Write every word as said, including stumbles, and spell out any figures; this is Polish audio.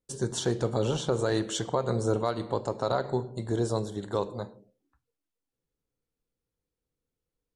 "Wszyscy trzej towarzysze za jej przykładem zerwali po tataraku i gryząc wilgotne."